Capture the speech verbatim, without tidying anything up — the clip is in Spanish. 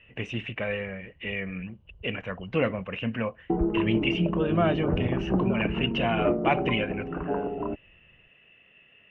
específica de, eh, en nuestra cultura, como por ejemplo el veinticinco de mayo, que es como la fecha patria de nuestra